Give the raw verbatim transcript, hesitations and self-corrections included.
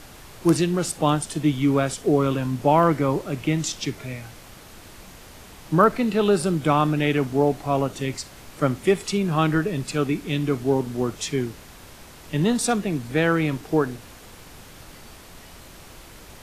was in response to the U S oil embargo against Japan. Mercantilism dominated world politics from fifteen hundred until the end of World War Two. And then something very important.